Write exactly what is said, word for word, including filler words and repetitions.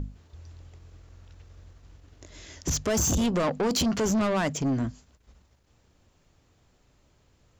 спасибо очень познавательно